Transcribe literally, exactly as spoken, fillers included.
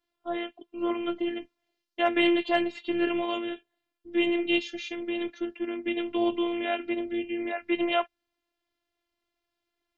Hayır, zorunda değilim. Yani benim de kendi fikirlerim olabilir. Benim geçmişim, benim kültürüm, benim doğduğum yer, benim büyüdüğüm yer, benim yap